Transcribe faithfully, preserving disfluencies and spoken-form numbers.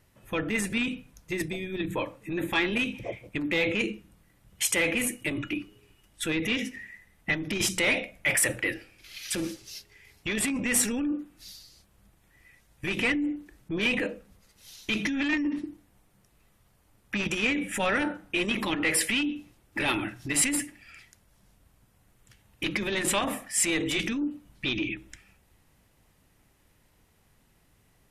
For this B, this B will fall. And finally, empty stack is empty. So it is empty stack accepted. So using this rule, we can make equivalent P D A for any context-free grammar. This is equivalence of C F G to P D A.